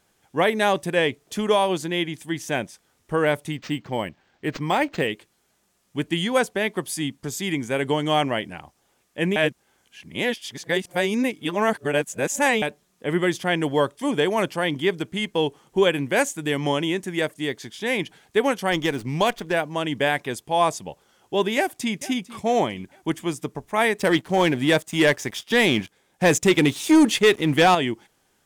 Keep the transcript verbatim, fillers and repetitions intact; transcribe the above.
Right now, today, two dollars and eighty-three cents per F T T coin. It's my take with the U S bankruptcy proceedings that are going on right now. And the, that everybody's trying to work through. They want to try and give the people who had invested their money into the F T X exchange, they want to try and get as much of that money back as possible. Well, the F T T coin, which was the proprietary coin of the F T X exchange, has taken a huge hit in value.